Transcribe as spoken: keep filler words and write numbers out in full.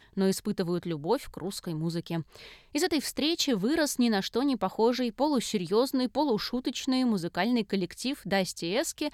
но испытывают любовь к русской музыке. Из этой встречи вырос ни на что не похожий полусерьезный, полушуточный музыкальный коллектив Дасти Эски,